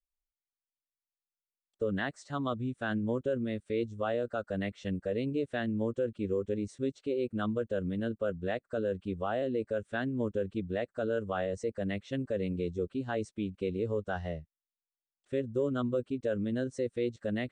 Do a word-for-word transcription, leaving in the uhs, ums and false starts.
तो नेक्स्ट हम अभी फैन मोटर में फेज वायर का कनेक्शन करेंगे। फैन मोटर की रोटरी स्विच के एक नंबर टर्मिनल पर ब्लैक कलर की वायर लेकर फैन मोटर की ब्लैक कलर वायर से कनेक्शन करेंगे जो कि हाई स्पीड के लिए होता है। फिर दो नंबर की टर्मिनल से फेज कनेक्ट